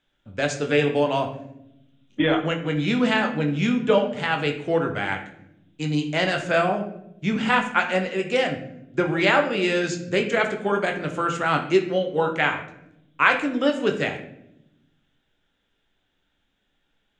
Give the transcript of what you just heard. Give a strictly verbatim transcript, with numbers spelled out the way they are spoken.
best available and all. Yeah. When when you have when you don't have a quarterback in the N F L, you have and again, the reality is they draft a quarterback in the first round, it won't work out. I can live with that.